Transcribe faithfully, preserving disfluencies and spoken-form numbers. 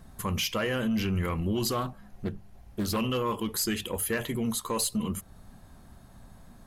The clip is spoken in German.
von Steyr-Ingenieur Moser mit besonderer Rücksicht auf Fertigungskosten und